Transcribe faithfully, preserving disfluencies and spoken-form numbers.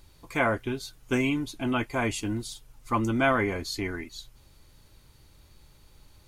Characters, themes and locations from the Mario series.